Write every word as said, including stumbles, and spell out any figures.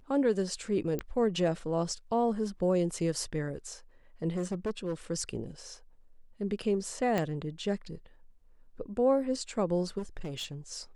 Under this treatment, poor Jeff lost all his buoyancy of spirits and his habitual friskiness, and became sad and dejected, but bore his troubles with patience.